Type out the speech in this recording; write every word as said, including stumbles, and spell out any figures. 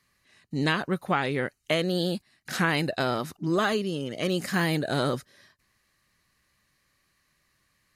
not require any kind of lighting, any kind of